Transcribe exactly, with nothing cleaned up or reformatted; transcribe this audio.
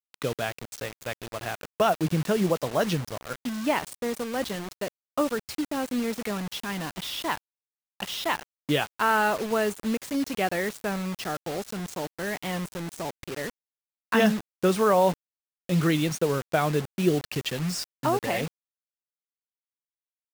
go back and say exactly what happened. But we can tell you what the legends are. Yes, there's a legend that over two thousand years ago in China, a chef, a chef, yeah, uh, was mixing together some charcoal, some sulfur, and some saltpeter. Yeah, um, those were all ingredients that were found in field kitchens in okay. the day.